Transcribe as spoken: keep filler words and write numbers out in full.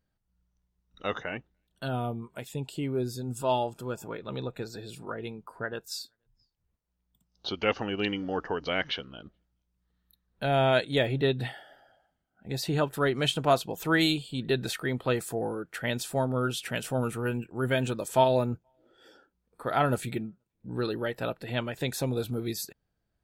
Okay. Um, I think he was involved with... Wait, let me look at his, his writing credits. So definitely leaning more towards action, then. Uh, yeah, he did... I guess he helped write Mission Impossible three. He did the screenplay for Transformers, Transformers Re- Revenge of the Fallen. I don't know if you can really write that up to him. I think some of those movies...